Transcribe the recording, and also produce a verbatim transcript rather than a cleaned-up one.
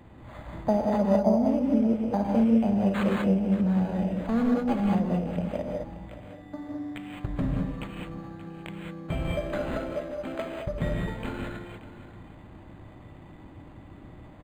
But I will only be upping and increasing my thumb and my ring finger.